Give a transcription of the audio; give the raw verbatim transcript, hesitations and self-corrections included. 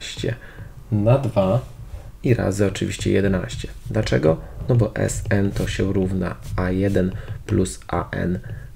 na dwa i razy oczywiście jedenaście. Dlaczego? No bo Sn to się równa A jeden plus A n